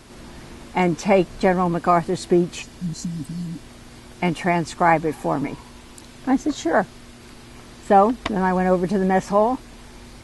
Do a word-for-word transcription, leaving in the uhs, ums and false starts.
and take General MacArthur's speech and transcribe it for me. I said, sure. So then I went over to the mess hall